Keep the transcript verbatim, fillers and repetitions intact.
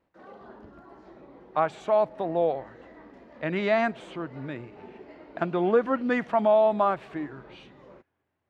I sought the Lord, and He answered me and delivered me from all my fears.